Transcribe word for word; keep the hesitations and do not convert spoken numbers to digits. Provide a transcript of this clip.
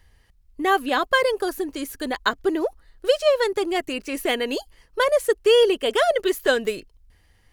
నా వ్యాపారం కోసం తీసుకున్న అప్పును విజయవంతంగా తీర్చేశానని మనసు తేలికగా అనిపిస్తోంది.